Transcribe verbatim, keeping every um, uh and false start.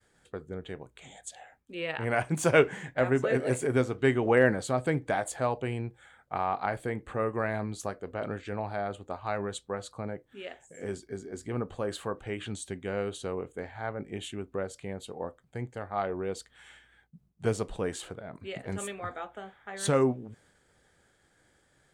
at the dinner table, cancer. Yeah. You know, and so everybody, it's, it, there's a big awareness. So I think that's helping. Uh, I think programs like the Veterans General has with the high risk breast clinic yes. is, is, is given a place for patients to go. So if they have an issue with breast cancer or think they're high risk, there's a place for them. Yeah. And tell me more about the high risk. So